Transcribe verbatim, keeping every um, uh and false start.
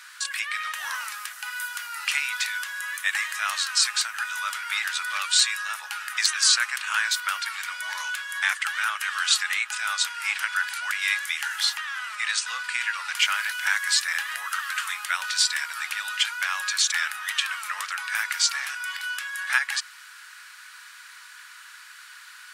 Peak in the world. K two, at eight thousand six hundred eleven meters above sea level, is the second highest mountain in the world, after Mount Everest at eight thousand eight hundred forty-eight meters. It is located on the China-Pakistan border between Baltistan and the Gilgit-Baltistan region of northern Pakistan. Pakistan